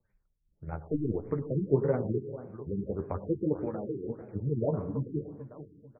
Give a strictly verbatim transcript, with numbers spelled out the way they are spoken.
நத்தையை எப்படி தனி கொள்றாங்களோ எங்கள் பக்கத்துல போனாலே இன்னும் முடிச்சு